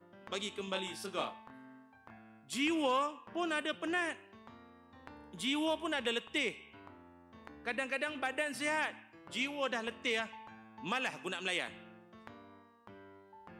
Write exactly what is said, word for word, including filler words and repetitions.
bagi kembali segar. Jiwa pun ada penat. Jiwa pun ada letih. Kadang-kadang badan sihat, jiwa dah letih lah. Malas aku nak melayan.